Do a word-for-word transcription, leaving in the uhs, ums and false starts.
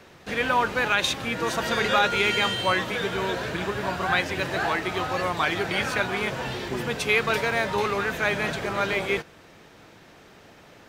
grill out पे rush की तो सबसे बड़ी बात यह है कि हम क्वालिटी को जो बिल्कुल भी कॉम्प्रोमाइज़ नहीं करते क्वालिटी के ऊपर, और हमारी जो डील्स चल रही हैं उसमें छः बर्गर हैं, दो लोडेड फ्राइज़ हैं चिकन वाले, ये